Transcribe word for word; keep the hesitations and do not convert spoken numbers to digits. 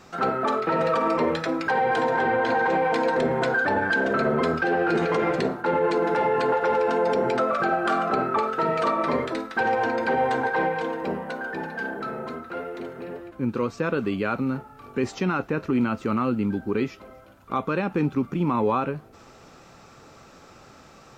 Într-o seară de iarnă, pe scena Teatrului Național din București, apărea pentru prima oară